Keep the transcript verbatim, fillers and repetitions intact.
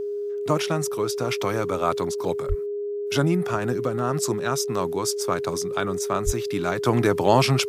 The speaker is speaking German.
Deutschlands größter Steuerberatungsgruppe. Janine Peine übernahm zum ersten August zweitausendeinundzwanzig die Leitung der Branchen